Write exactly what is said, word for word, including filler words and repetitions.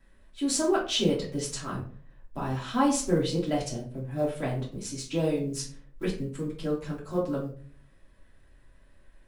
She was somewhat cheered at this time by a high-spirited letter from her friend Missus Jones, written from Killancodlem.